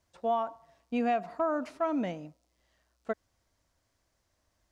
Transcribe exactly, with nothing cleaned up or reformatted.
what you have heard from me.